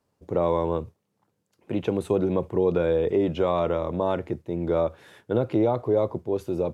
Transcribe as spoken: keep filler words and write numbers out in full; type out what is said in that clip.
upravama. Pričamo s odjelima prodaje, H R-a, marketinga. Onak je jako, jako postoje zapravo